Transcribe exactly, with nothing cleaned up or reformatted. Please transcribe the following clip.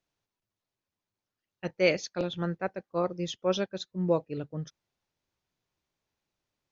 Atès que l'esmentat acord disposa que es convoqui la consulta